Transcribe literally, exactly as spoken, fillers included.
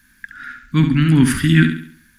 Hougon offrit